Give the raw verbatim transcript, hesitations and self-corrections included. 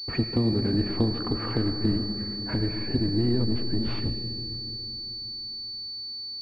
profitant de la défense qu'offrait le pays, avait fait les meilleures dispositions.